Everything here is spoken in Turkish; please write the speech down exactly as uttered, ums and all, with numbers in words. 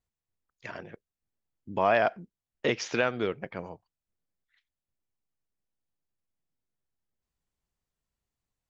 Yani baya ekstrem bir örnek ama.